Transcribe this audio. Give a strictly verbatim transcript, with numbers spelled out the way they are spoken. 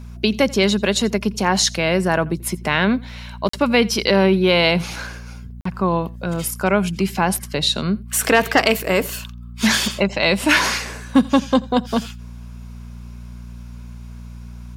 pýtate, že prečo je také ťažké zarobiť si tam. Odpoveď je ako skoro vždy fast fashion. Skrátka ef ef. ef ef.